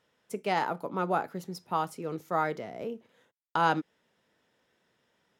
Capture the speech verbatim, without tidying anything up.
to get, I've got my work Christmas party on Friday. Um,